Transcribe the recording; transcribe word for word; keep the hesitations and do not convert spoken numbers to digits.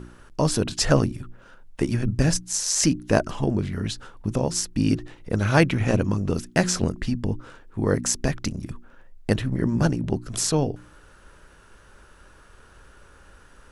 Also to tell you that you had best seek that home of yours with all speed and hide your head among those excellent people who are expecting you and whom your money will console.